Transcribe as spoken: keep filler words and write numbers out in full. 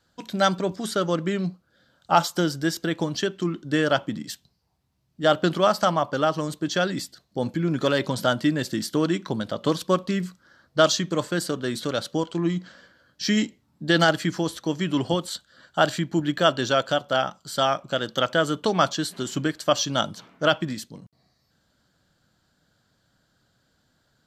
Ne-am propus să vorbim astăzi despre conceptul de rapidism. Iar pentru asta am apelat la un specialist. Pompiliu Nicolae Constantin este istoric, comentator sportiv, dar și profesor de istoria sportului și, de n-ar fi fost Covidul hoț, ar fi publicat deja cartea sa care tratează tocmai acest subiect fascinant, rapidismul.